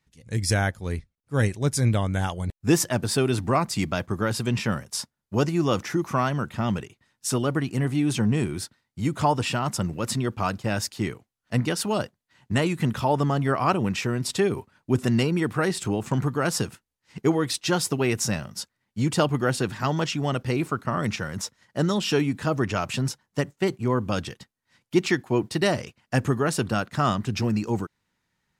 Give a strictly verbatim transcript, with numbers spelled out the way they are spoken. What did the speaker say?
Exactly. Great. Let's end on that one. This episode is brought to you by Progressive Insurance. Whether you love true crime or comedy, celebrity interviews or news, you call the shots on what's in your podcast queue. And guess what? Now you can call them on your auto insurance too with the Name Your Price tool from Progressive. It works just the way it sounds. You tell Progressive how much you want to pay for car insurance, and they'll show you coverage options that fit your budget. Get your quote today at progressive dot com to join the over